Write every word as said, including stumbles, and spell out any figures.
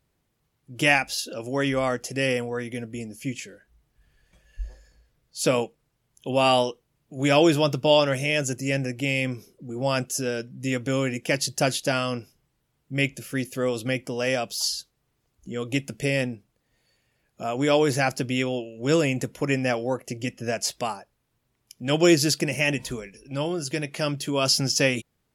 gaps of where you are today and where you're going to be in the future. So while we always want the ball in our hands at the end of the game, we want uh, the ability to catch a touchdown, make the free throws, make the layups, you know, get the pin. Uh, we always have to be able, willing to put in that work to get to that spot. Nobody's just going to hand it to it. No one's going to come to us and say,